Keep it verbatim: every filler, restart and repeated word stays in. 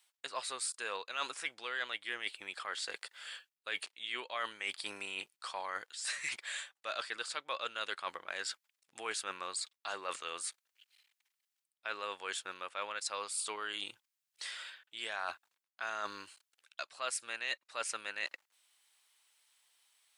is also still, and I'm it's like blurry. I'm like, you're making me car sick. Like, you are making me car sick. But okay, let's talk about another compromise. Voice memos. I love those. I love a voice memo. If I want to tell a story, yeah. Um, a plus minute, plus a minute